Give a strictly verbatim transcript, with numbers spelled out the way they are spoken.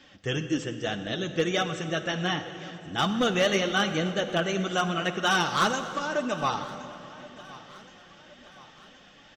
தெரிஞ்சு செஞ்சா நல்ல, தெரியாம செஞ்சா தானே. நம்ம வேலையெல்லாம் எந்த தடையும் இல்லாம நடக்குதா, அதை பாருங்கம்மா.